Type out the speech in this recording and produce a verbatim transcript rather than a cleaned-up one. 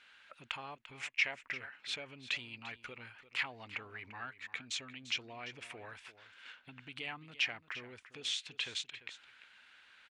the top of chapter seventeen, I put a calendar remark concerning July the fourth, and began the chapter with this statistic.